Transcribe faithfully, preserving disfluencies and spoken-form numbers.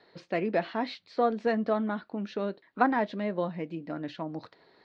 دادگستری به هشت سال زندان محکوم شد و نجمه واحدی دانش آموخت